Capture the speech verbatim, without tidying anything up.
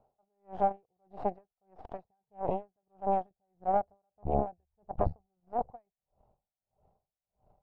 jeżeli urodzi się dziecko, jest wcześniakiem i jest zagrożenie życia i zdrowia, to ratownik medyczny po prostu w zwykłej